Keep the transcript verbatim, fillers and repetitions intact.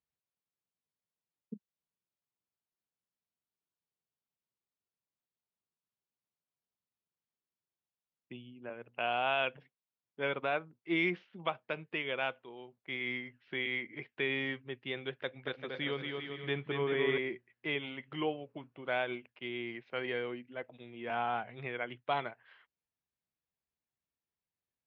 Sí, la verdad, la verdad es bastante grato que se esté metiendo esta conversación dentro de el globo cultural que es a día de hoy la comunidad en general hispana.